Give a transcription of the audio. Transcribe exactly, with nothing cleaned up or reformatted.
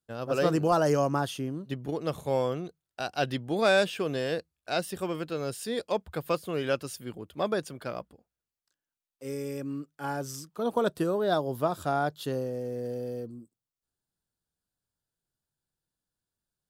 אז כבר דיברו על היועמ"שים. דיברו, נכון. הדיבור היה שונה, היה שיחה בבית הנשיא, אופ, קפצנו לעילת הסבירות. מה בעצם קרה פה? אז קודם כל התיאוריה הרווחת ש...